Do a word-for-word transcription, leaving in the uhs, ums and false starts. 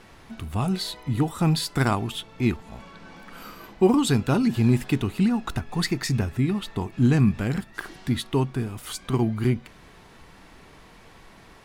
του Βάλς Johann Strauss ήχο. Ο Ρόζενταλ γεννήθηκε το χίλια οκτακόσια εξήντα δύο στο Λέμπερκ της τότε Αυστρο-Ουγγρικής